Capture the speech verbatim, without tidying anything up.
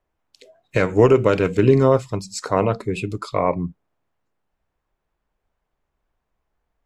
Er wurde bei der Villinger Franziskanerkirche begraben.